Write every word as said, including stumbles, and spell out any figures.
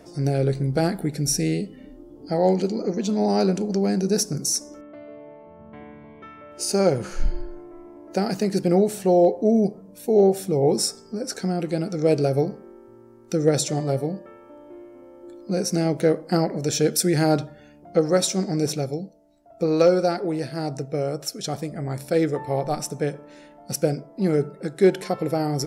And there, looking back, we can see our old little original island all the way in the distance. So, that I think has been all floor, all four floors. Let's come out again at the red level, the restaurant level. Let's now go out of the ship. So we had a restaurant on this level. Below that we had the berths, which I think are my favourite part. That's the bit I spent, you know, a good couple of hours